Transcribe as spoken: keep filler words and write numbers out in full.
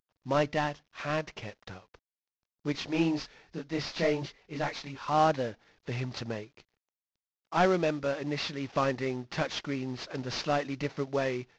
my dad had kept up, which means that this change is actually harder for him to make. I remember initially finding touchscreens and a slightly different way